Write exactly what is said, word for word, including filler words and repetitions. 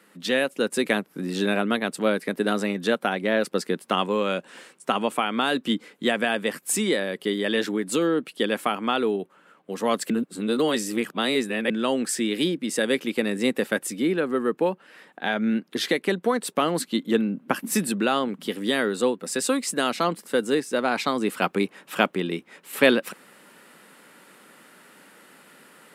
jet, là, tu sais, quand, généralement, quand tu vas, quand t'es dans un jet à la guerre, c'est parce que tu t'en vas, euh, tu t'en vas faire mal. Puis il avait averti euh, qu'il allait jouer dur puis qu'il allait faire mal aux, aux joueurs du Canadien. C'est une, une longue série, puis il savait que les Canadiens étaient fatigués, là, veux, veux pas. Euh, jusqu'à quel point tu penses qu'il y a une partie du blâme qui revient à eux autres? Parce que c'est sûr que si dans la chambre, tu te fais dire, si tu avais la chance de les frapper, frappez-les. Frappez-les.